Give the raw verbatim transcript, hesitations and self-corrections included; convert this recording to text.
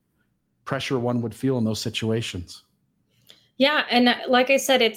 pressure one would feel in those situations. Yeah. And like I said, it's,